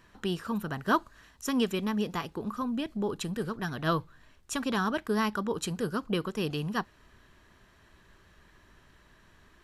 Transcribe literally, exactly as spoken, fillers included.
vì không phải bản gốc, doanh nghiệp Việt Nam hiện tại cũng không biết bộ chứng từ gốc đang ở đâu. Trong khi đó, bất cứ ai có bộ chứng từ gốc đều có thể đến gặp